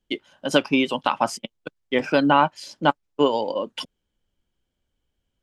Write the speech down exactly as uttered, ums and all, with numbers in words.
呃，这可以一种打发时间，也是拿拿个。